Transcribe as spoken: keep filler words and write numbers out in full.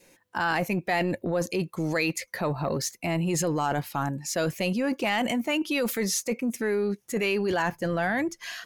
Uh, I think Ben was a great co-host, and he's a lot of fun. So thank you again. And thank you for sticking through today. We laughed and learned.